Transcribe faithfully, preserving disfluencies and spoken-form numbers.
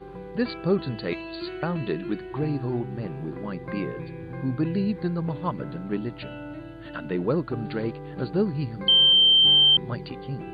This potentate surrounded with grave old men with white beards who believed in the Mohammedan religion, and they welcomed Drake as though he himself were a mighty king.